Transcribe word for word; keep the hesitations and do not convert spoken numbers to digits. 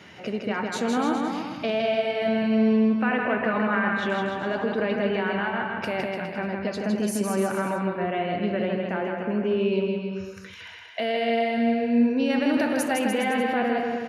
che vi piacciono e fare qualche omaggio alla cultura italiana che, che a me piace tantissimo. Io amo vivere, vivere in Italia, quindi eh, mi è venuta questa idea di fare